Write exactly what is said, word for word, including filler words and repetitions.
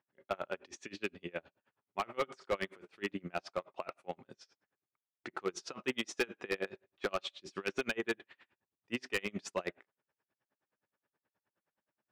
uh, a decision here. My vote's going for three D mascot platformers because something you said there, Josh, just resonated. These games, like,